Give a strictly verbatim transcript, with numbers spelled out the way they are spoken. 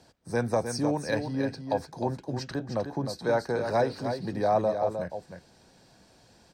Sensation erhielt aufgrund umstrittener Kunstwerke reichlich mediale Aufmerksamkeit.